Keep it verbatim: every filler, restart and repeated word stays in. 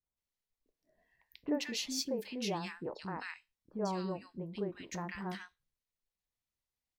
这是心肺之言有爱，就要用灵贵主拉他。